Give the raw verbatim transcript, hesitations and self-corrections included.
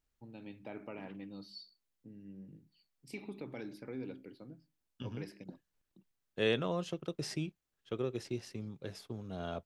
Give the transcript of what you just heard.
fundamental para al menos, mm, sí, justo para el desarrollo de las personas? ¿O Ujú. crees que no? Eh, no, yo creo que sí. Yo creo que sí es, im- es una